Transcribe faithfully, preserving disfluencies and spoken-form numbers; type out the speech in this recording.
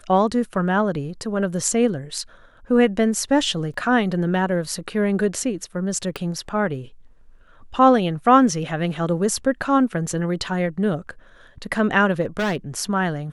all due formality to one of the sailors, who had been specially kind in the matter of securing good seats for Mister King's party. Polly and Phronsie having held a whispered conference in a retired nook, to come out of it bright and smiling.